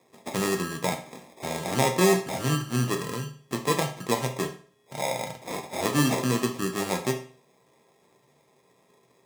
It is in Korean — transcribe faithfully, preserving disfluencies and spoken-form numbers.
단어들입니다. 어, 아마도 많은 부분들을 또 떠받기도 하고 어, 알고 있음에도 불구하고